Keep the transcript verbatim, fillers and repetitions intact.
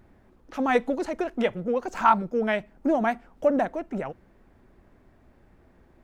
ทำไมกูก็ใช้ก๋วยเตี๋ยวของกูก็ชามของกูไงนึกออกไหมคนแดกก๋วยเตี๋ยว